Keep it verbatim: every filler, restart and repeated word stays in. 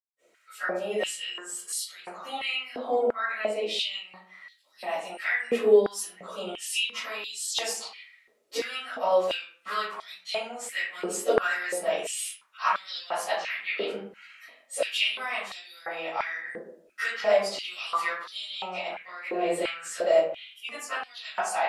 For me, this is spring cleaning, home organization, organizing garden tools, and cleaning seed trays, just doing all the really boring things that once the weather is nice, I don't really want to spend time doing. So January and February are good times to do all of your planning and organizing so that you can spend more time outside.